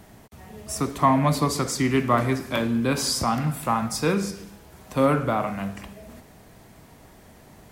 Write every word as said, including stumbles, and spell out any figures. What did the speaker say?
Sir Thomas was succeeded by his eldest son Francis, third Baronet.